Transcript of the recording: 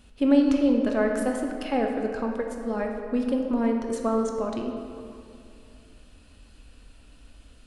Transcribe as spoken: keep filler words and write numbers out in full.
He maintained that our excessive care for the comforts of life weakened mind as well as body.